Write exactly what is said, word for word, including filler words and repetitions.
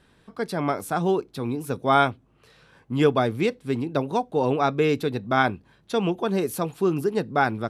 các trang mạng xã hội trong những giờ qua. Nhiều bài viết về những đóng góp của ông Abe cho Nhật Bản, cho mối quan hệ song phương giữa Nhật Bản và